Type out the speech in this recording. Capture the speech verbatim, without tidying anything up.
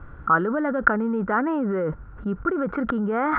அலுவலக கணினி தானே இது, இப்படி வச்சிருக்கீங்க?